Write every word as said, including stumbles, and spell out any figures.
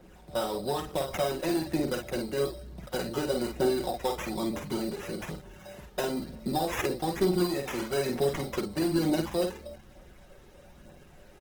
uh, work part-time, anything that can build a good understanding of what you want to do in the future. And most importantly, it is very important to build your network